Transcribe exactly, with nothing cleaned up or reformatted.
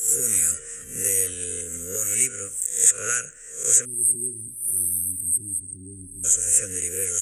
junio del bono libro escolar, pues hemos decidido, la Asociación de Libreros